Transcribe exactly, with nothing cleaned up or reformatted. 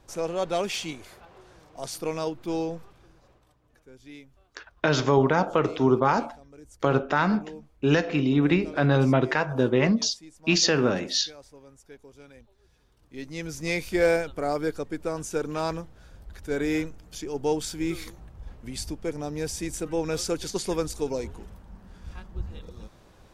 Celá dalších astronautů, kteří... Es veurà pertorbat, per tant, l'equilibri en el mercat de béns i serveis. Jedním z nich je právě kapitán Cernan, který při obou svých výstupech na měsíc sebou nesl československou vlajku.